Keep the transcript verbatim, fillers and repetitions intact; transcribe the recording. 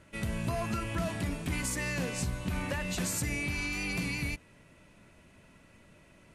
For the broken pieces that you see.